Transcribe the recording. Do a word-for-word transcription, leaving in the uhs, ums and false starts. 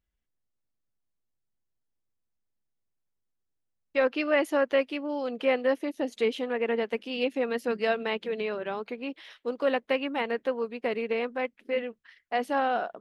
क्योंकि वो ऐसा होता है कि वो उनके अंदर फिर फ्रस्ट्रेशन वगैरह हो जाता है कि ये फेमस हो गया और मैं क्यों नहीं हो रहा हूँ, क्योंकि उनको लगता है कि मेहनत तो वो भी कर ही रहे हैं, बट फिर ऐसा